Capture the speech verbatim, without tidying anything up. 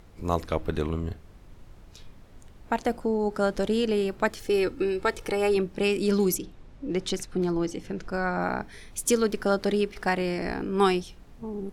în alt capăt de lume. Partea cu călătoriile poate, fi, poate crea impre- iluzii. De ce spun iluzii? Fiindcă stilul de călătorie pe care noi